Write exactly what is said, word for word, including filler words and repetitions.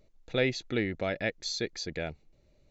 Place Blue by X six again.